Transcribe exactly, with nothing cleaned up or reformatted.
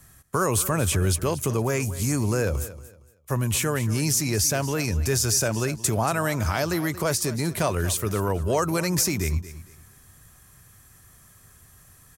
Burrow's furniture is built for the way you live. From ensuring easy assembly and disassembly to honoring highly requested new colors for their award-winning seating,